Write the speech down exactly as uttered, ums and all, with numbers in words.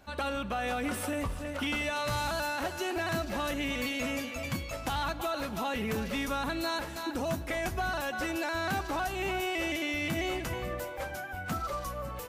से की आवाज न भइल, पागल भइल दीवाना धोखेबाज न भइल।